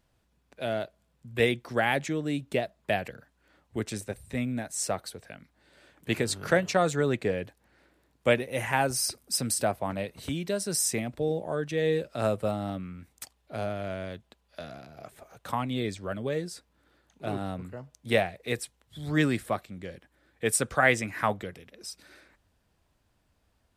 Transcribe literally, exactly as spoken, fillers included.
uh, they gradually get better, which is the thing that sucks with him. Because uh. Crenshaw's really good, but it has some stuff on it. He does a sample, R J, of um, uh, uh, Kanye's Runaways. Um, okay. Yeah, it's really fucking good. It's surprising how good it is.